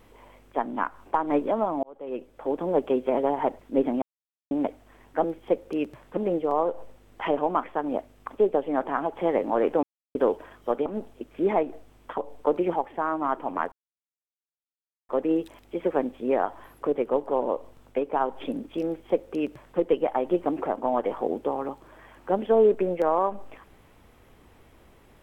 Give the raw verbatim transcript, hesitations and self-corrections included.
鎮壓，但係因為我哋普通嘅記者咧係未曾有經歷咁識啲，咁變咗係好陌生嘅。即係就算有坦克車嚟，我哋都唔知道嗰啲，咁只係嗰啲學生啊，同埋嗰啲知識分子啊，佢哋嗰個比較前瞻識啲，佢哋嘅危機感強過我哋好多咯。咁所以變咗